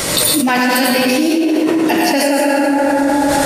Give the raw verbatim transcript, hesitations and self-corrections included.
master देखिए अच्छा सा